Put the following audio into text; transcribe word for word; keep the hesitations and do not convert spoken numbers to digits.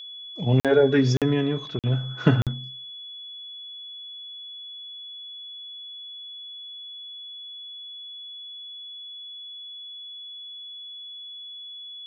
Onu herhalde izlemeyen yoktur ya.